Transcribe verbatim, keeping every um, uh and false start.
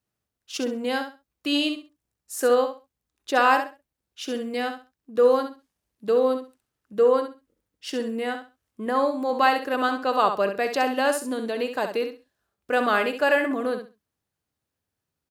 शुन्य तीन स चार शुन्य दोन दोन दोन शुन्य णव मोबायल क्रमांक वापरप्याच्या लस नोंदणी खातीर प्रमाणीकरण म्हुणून